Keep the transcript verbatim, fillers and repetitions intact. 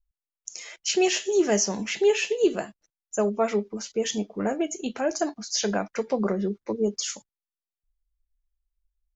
Śmieszliwe są, śmieszliwe! Zauważył pospiesznie kulawiec i palcem ostrzegawczo pogroził w powietrzu.